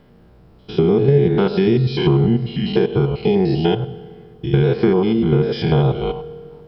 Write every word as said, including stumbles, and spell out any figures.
Ce est basé sur le multiplateformisme et la théorie de l'esclavage.